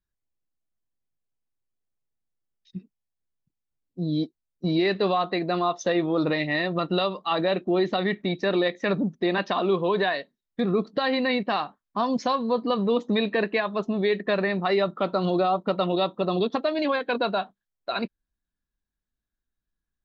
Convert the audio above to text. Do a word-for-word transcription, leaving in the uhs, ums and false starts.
ये ये तो बात एकदम आप सही बोल रहे हैं। मतलब अगर कोई सा भी टीचर लेक्चर देना चालू हो जाए फिर रुकता ही नहीं था। हम सब मतलब दोस्त मिल करके आपस में वेट कर रहे हैं, भाई अब खत्म होगा, अब खत्म होगा, अब खत्म होगा, खत्म ही नहीं होया करता था।